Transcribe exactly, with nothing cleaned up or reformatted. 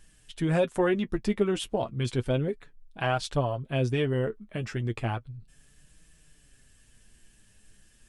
"To head for any particular spot, Mister Fenwick?" asked Tom as they were entering the cabin.